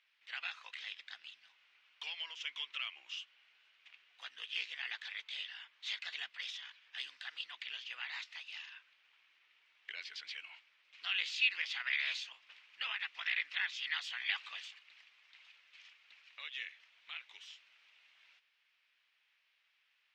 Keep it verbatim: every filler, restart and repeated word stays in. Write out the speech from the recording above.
Trabajo que hay de camino. ¿Cómo los encontramos? Cuando lleguen a la carretera, cerca de la presa, hay un camino que los llevará hasta allá. Gracias, anciano. No les sirve saber eso. No van a poder entrar si no son locos. Oye, Marcus.